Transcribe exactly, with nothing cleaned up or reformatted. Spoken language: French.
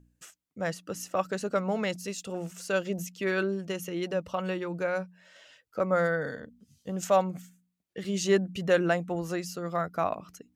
Ben, c'est pas si fort que ça comme mot, mais tu sais, je trouve ça ridicule d'essayer de prendre le yoga comme un, une forme rigide puis de l'imposer sur un corps, tu sais.